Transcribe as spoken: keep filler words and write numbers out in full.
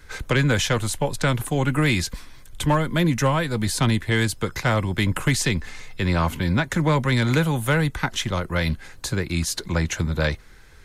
but in those sheltered spots down to four degrees. Tomorrow, mainly dry, there'll be sunny periods, but cloud will be increasing in the afternoon. That could well bring a little very patchy light rain to the east later in the day.